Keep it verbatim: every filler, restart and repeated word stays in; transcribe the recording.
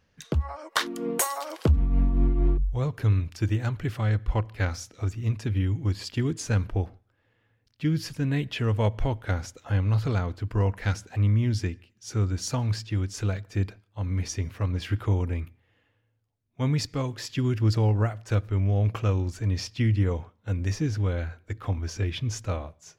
Welcome to the Amplifier podcast of the interview with Stuart Semple. Due to the nature of our podcast, I am not allowed to broadcast any music, so the songs Stuart selected are missing from this recording. When we spoke, Stuart was all wrapped up in warm clothes in his studio, and this is where the conversation starts.